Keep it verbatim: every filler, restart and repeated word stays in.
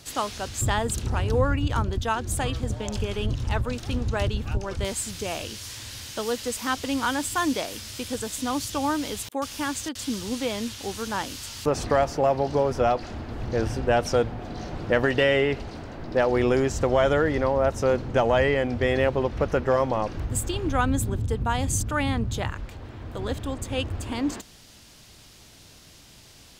Salkup says priority on the job site has been getting everything ready for this day. The lift is happening on a Sunday because a snowstorm is forecasted to move in overnight. The stress level goes up. Is that's a every day that we lose to weather, you know, that's a delay in being able to put the drum up. The steam drum is lifted by a strand jack. The lift will take ten to